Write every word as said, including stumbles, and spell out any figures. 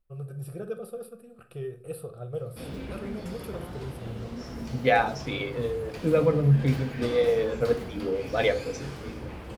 No, no te- ni siquiera te pasó eso, tío, porque eso, al menos, sí arruinó mucho la experiencia, ¿no? Ya, sí, eh, estoy de acuerdo contigo que es repetitivo varias veces.